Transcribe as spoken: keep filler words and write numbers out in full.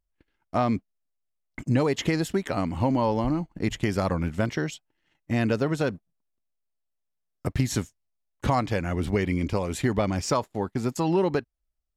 Um, no H K this week. Um, Homo Alono. H K's out on adventures. And uh, there was a a piece of content I was waiting until I was here by myself for, because it's a little bit